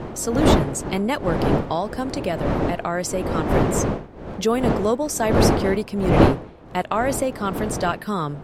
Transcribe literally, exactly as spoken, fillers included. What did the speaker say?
solutions, and networking all come together at R S A Conference. Join a global cybersecurity community at r s a conference dot com